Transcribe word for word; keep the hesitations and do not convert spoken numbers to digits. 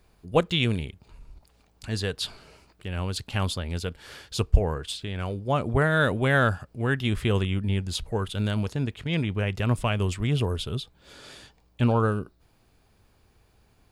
what do you need? Is it, you know, is it counseling? Is it supports? You know, what, where, where, where do you feel that you need the supports? And then within the community, we identify those resources in order